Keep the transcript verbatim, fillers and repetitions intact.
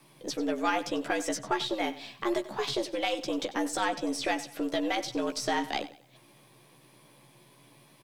from the writing process questionnaire and the questions relating to anxiety and stress from the MedNord survey.